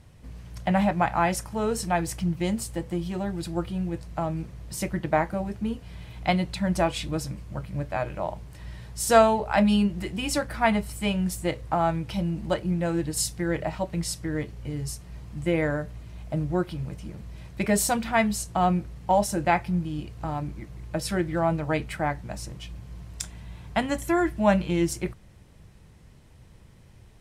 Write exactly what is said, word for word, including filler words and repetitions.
and I had my eyes closed, and I was convinced that the healer was working with um, sacred tobacco with me, and it turns out she wasn't working with that at all. So, I mean, th these are kind of things that um, can let you know that a spirit, a helping spirit, is there and working with you. Because sometimes um, also that can be um, a sort of you're on the right track message. And the third one is, it